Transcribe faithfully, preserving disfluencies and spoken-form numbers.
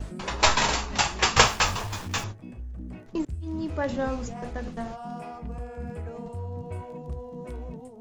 Извини, пожалуйста, тогда.